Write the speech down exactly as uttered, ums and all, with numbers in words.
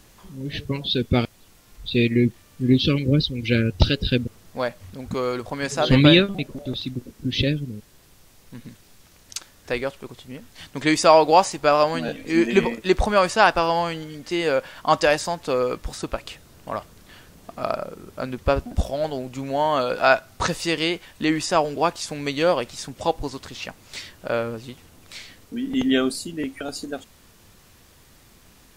Oui, je pense pareil. C'est le le Sombra sont déjà très très bons. Ouais, donc euh, le premier sard. Ils sont meilleurs, mais coûtent aussi beaucoup plus cher. Donc... Mm-hmm. Tiger, tu peux continuer. Donc les hussards hongrois, c'est pas vraiment une... ouais, les... Les, les premiers hussards n'est pas vraiment une unité euh, intéressante euh, pour ce pack. Voilà. Euh, à ne pas prendre, ou du moins euh, à préférer les hussards hongrois qui sont meilleurs et qui sont propres aux Autrichiens. Euh, vas-y. Oui, il y a aussi les cuirassiers d'archers.